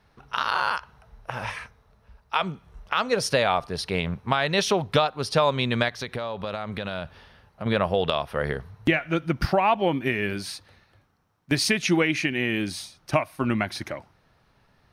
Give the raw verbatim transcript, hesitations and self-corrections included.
Uh, I'm I'm gonna stay off this game. My initial gut was telling me New Mexico, but I'm gonna I'm gonna hold off right here. Yeah, the the problem is the situation is tough for New Mexico.